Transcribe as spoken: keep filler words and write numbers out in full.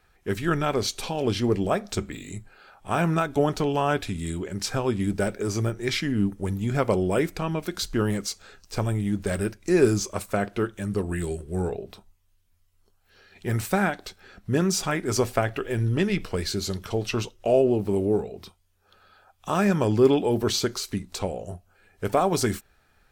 If you're not as tall as you would like to be, I am not going to lie to you and tell you that isn't an issue when you have a lifetime of experience telling you that it is a factor in the real world. In fact, men's height is a factor in many places and cultures all over the world. I am a little over six feet tall. If I was a